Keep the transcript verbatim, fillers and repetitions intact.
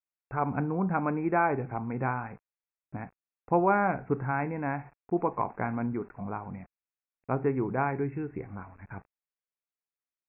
ทำอันนู้นทำอันนี้ได้แต่ทำไม่ได้นะเพราะว่าสุดท้ายเนี่ยนะผู้ประกอบการวันหยุดของเราเนี่ยเราจะอยู่ได้ด้วยชื่อเสียงเรานะครับ